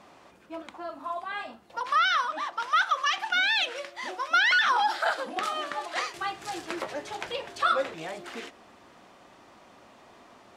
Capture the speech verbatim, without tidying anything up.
nhầm thơm hô bay bằng mau bằng mau không bay không bay bằng mau bay bay chụp tiếp chụp mấy anh